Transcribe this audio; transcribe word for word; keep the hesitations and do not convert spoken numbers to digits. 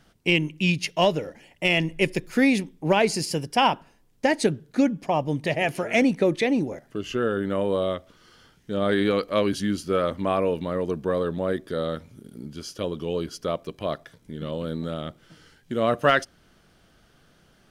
in each other. And if the Crees rises to the top, that's a good problem to have for any coach anywhere. For sure. You know, uh, you know, I always use the motto of my older brother, Mike, uh, just tell the goalie, stop the puck, you know. And, uh, you know, our practice